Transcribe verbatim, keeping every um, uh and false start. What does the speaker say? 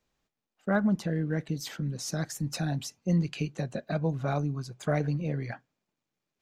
Fragmentary records from the "Saxton Times" indicate that the Ebble Valley was a thriving area.